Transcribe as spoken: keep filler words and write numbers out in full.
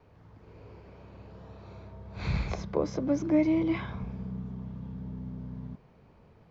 способы сгорели.